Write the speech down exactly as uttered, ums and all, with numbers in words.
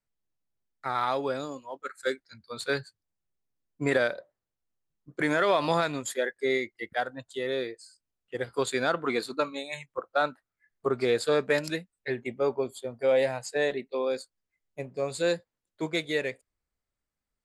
Ah, bueno, no, perfecto. Entonces, mira, primero vamos a anunciar qué, qué carnes quieres, quieres cocinar, porque eso también es importante, porque eso depende el tipo de cocción que vayas a hacer y todo eso. Entonces, ¿tú qué quieres?